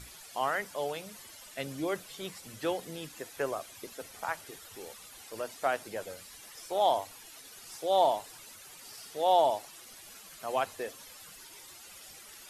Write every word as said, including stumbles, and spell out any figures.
aren't Oing, and your cheeks don't need to fill up. It's a practice tool. So let's try it together. Slaw, slaw, slaw. Now watch this.